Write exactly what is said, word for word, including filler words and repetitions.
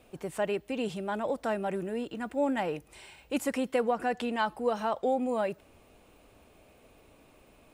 I te whare pirihimana o Taumarunui ina pōnei. I tuki te waka ki ngā kuaha o mua i